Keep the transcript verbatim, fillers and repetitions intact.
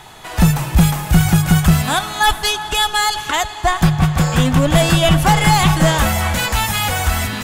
الله في الجمال حتى يقول لي الفرح ذا